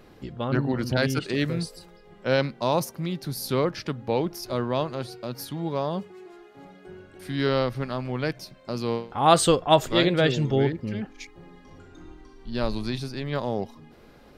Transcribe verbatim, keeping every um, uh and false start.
Wann ja gut, das heißt halt eben, ähm, ask me to search the boats around Azura für, für ein Amulett. Also. Also auf irgendwelchen Booten. Ja, so sehe ich das eben ja auch.